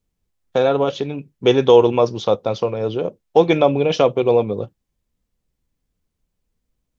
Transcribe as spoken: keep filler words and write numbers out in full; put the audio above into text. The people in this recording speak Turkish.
Fenerbahçe'nin beli doğrulmaz bu saatten sonra yazıyor. O günden bugüne şampiyon olamıyorlar.